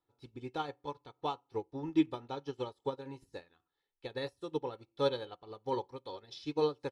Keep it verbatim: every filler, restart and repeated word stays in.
battibilità e porta a quattro punti il vantaggio sulla squadra nissena, che adesso, dopo la vittoria della Pallavolo Crotone, scivola al terzo